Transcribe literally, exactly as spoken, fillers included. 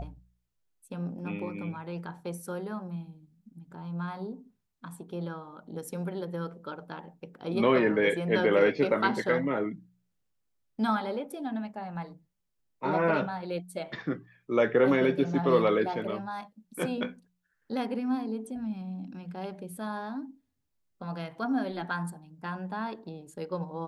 Siem- no puedo Mm, tomar el café solo, me, me cae mal, así que lo, lo siempre lo tengo que cortar. Ahí es no, y el como que de, el siento de la que, leche que también te cae fallo. mal. No, la leche no, no me cae mal. La Ah, crema de leche la crema es de lo leche que sí, me pero la había. La leche no. crema, sí, la crema de leche me, me cae pesada. Como que después me duele la panza, me encanta y soy como vos.